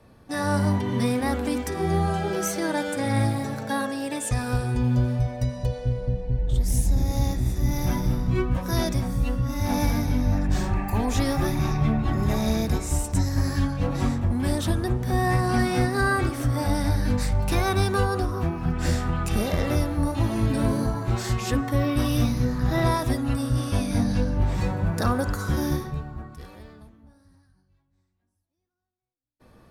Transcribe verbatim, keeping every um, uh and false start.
Mais la pluie tombe sur la terre parmi les hommes. Je sais faire, redéfaire, conjurer les destins, mais je ne peux rien y faire. Quel est mon nom? Quel est mon nom? Je peux lire l'avenir dans le creux.